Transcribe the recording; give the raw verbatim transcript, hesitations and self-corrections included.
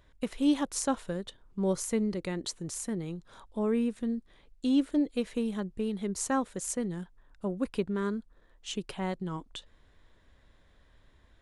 If he had suffered, more sinned against than sinning, or even, even if he had been himself a sinner, a wicked man, she cared not.